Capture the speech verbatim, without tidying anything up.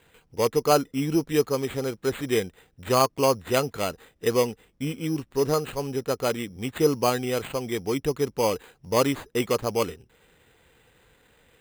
গতকাল ইউরোপীয় কমিশনের প্রেসিডেন্ট জ্যাঁ-ক্লদ জাঙ্কার এবং ইইউর প্রধান সমঝোতাকারী মিচেল বার্নিয়ার সঙ্গে বৈঠকের পর বরিস এই কথা বলেন।